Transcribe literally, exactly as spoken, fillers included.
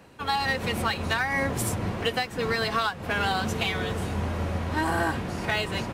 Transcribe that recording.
I don't know if it's like nerves, but it's actually really hot in front of all those cameras. Crazy.